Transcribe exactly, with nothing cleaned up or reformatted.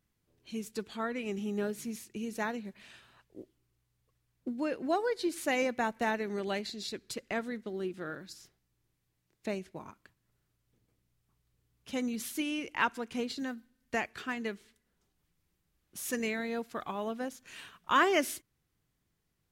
He's departing and he knows he's he's out of here. What, what would you say about that in relationship to every believer's faith walk? Can you see application of that kind of scenario for all of us? I